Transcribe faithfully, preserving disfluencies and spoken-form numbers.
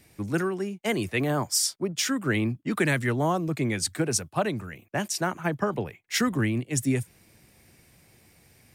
literally anything else. With TruGreen, you can have your lawn looking as good as a putting green. That's not hyperbole. TruGreen is the